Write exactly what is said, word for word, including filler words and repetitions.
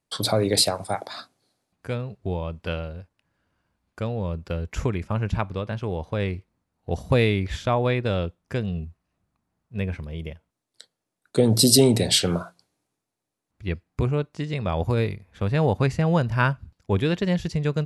吐槽的一个想法吧。跟我的跟我的处理方式差不多，但是我会我会稍微的更那个什么一点，更激进一点是吗？也不是说激进吧，我会首先我会先问他，我觉得这件事情就跟